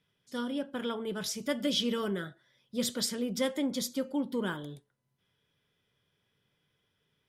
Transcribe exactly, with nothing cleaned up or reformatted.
Història per la Universitat de Girona i especialitzat en Gestió Cultural.